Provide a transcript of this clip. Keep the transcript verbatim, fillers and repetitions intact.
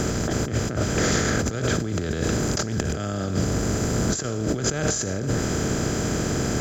But we did it. We did. Um, so with that said,